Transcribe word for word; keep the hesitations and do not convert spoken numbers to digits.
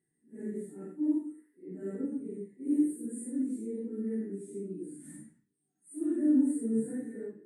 количество отток и дороги, и на сегодняшний день проблемы еще есть. Сколько мыслей